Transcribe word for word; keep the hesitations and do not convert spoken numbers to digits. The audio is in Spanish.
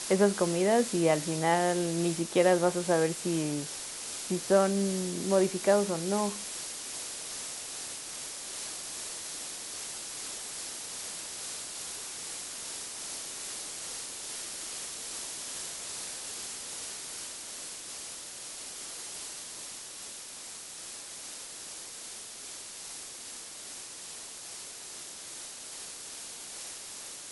esas comidas y al final ni siquiera vas a saber si, si son modificados o no.